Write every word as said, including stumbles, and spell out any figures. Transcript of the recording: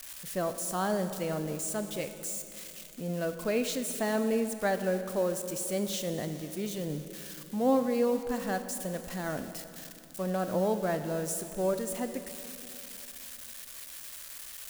He felt silently on these subjects. In loquacious families, Bradlaugh caused dissension and division, more real perhaps than apparent, for not all Bradlaugh's supporters had the